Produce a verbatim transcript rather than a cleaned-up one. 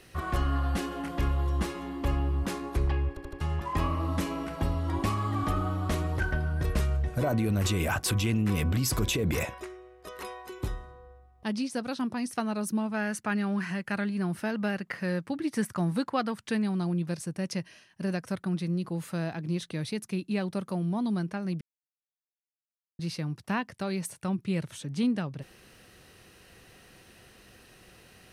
Radio Nadzieja, codziennie blisko Ciebie. A dziś zapraszam Państwa na rozmowę z panią Karoliną Felberg, publicystką, wykładowczynią na uniwersytecie, redaktorką dzienników Agnieszki Osieckiej i autorką monumentalnej biografii się Ptak. To jest tom pierwszy. Dzień dobry.